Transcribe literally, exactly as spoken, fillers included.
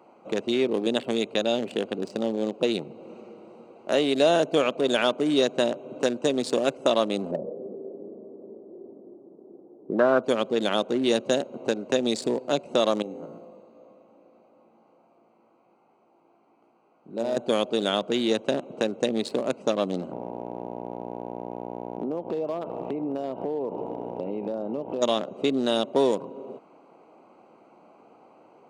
كثير وبنحو كلام شيخ الإسلام ابن القيم، أي لا تعطي العطية تلتمس أكثر منها، لا تعطي العطية تلتمس أكثر منها، لا تعطي العطية تلتمس أكثر منها. نقر في الناقور، فإذا نقر في الناقور